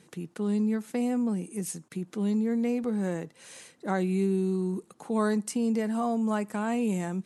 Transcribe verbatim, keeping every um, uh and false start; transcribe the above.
People in your family? Is it people in your neighborhood? Are you quarantined at home like I am